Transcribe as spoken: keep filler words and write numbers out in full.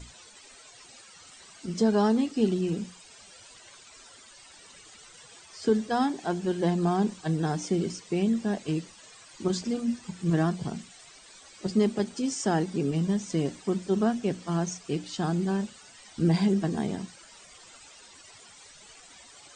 جگانے کے لیے سلطان عبد الرحمن الناصر اسپین کا ایک مسلم حکمراں تھا۔ اس نے پچیس سال کی محنت سے قرطبہ کے پاس ایک شاندار محل بنایا۔